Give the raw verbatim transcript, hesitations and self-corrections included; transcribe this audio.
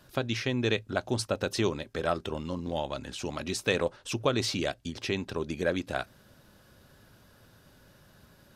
fa discendere la constatazione, peraltro non nuova nel suo magistero, su quale sia il centro di gravità